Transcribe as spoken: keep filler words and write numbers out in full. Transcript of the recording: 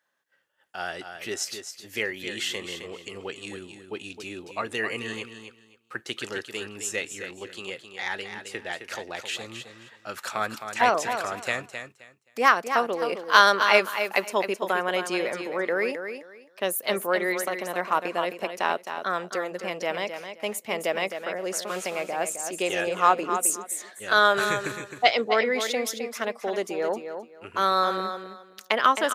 uh, just variation in in what you what you do. Are there any particular things that you're looking at adding to that collection of con types of content? Yeah, totally. Um, I've I've told people that I want to do embroidery, because embroidery is like another hobby that I've picked up um, during the pandemic. Thanks, pandemic, for at least one thing, I guess. You gave me new hobbies. Um, but embroidery seems to be kind of cool to do. Um, and also, it's